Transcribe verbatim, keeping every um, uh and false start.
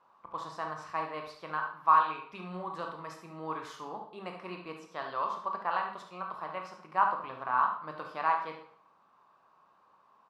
πως εσένα να σε χαϊδέψει και να βάλει τη μούτζα του μες στη μούρη σου. Είναι creepy έτσι κι αλλιώς. Οπότε καλά είναι το σκυλί να το χαϊδεύεις από την κάτω πλευρά, με το χεράκι.